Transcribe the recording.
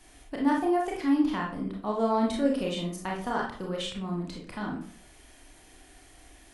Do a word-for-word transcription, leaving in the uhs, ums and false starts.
But nothing of the kind happened, although on two occasions I thought the wished moment had come.